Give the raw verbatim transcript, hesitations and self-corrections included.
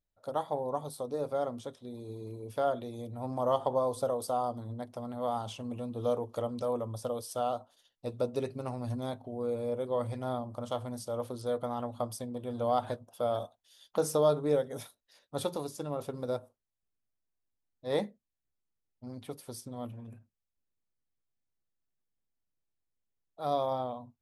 راحوا راحوا السعودية فعلا بشكل فعلي، إن هم راحوا بقى وسرقوا ساعة من هناك تمنية وعشرين مليون دولار والكلام ده. ولما سرقوا الساعة اتبدلت منهم هناك، ورجعوا هنا ما كانوش عارفين يتصرفوا ازاي، وكان عليهم خمسين مليون لواحد. فقصة بقى كبيرة كده. أنا شفته في السينما الفيلم ده. إيه؟ مم، شفته في السينما الفيلم ده. آه